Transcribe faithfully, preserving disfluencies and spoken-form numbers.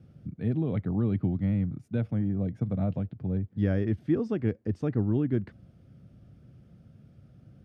it looked like a really cool game. It's definitely like something I'd like to play. Yeah, it feels like a it's like a really good